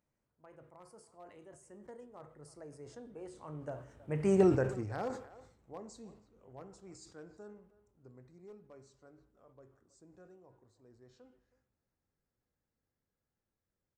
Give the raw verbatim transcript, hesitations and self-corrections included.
by the process called either sintering or crystallization based on the material that we have. Once we once we strengthen the material by strength uh, by sintering or crystallization,